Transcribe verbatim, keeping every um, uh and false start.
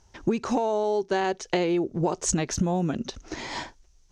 We call that a what's next moment.